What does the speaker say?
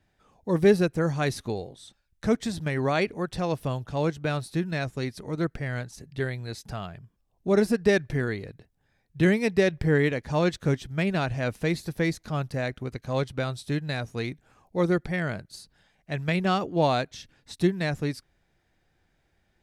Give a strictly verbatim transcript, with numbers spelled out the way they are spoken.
or visit their high schools. Coaches may write or telephone college-bound student-athletes or their parents during this time. What is a dead period? During a dead period, a college coach may not have face-to-face contact with a college-bound student-athlete or their parents, and may not watch student-athletes